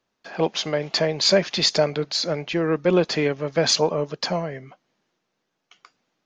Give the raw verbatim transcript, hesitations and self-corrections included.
helps maintain safety standards and durability of a vessel over time.